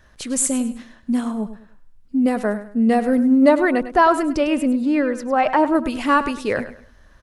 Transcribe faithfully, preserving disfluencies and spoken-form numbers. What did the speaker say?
She was saying, no, never, never, never in a thousand days and years will I ever be happy here.